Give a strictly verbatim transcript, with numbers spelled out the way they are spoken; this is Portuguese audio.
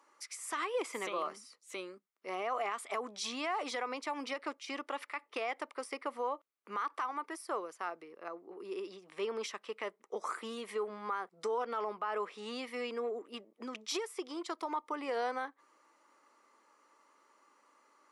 sai esse negócio. Sim, sim. É, é, é o dia, e geralmente é um dia que eu tiro pra ficar quieta, porque eu sei que eu vou matar uma pessoa, sabe? E, e vem uma enxaqueca horrível, uma dor na lombar horrível, e no, e no dia seguinte eu tô uma poliana.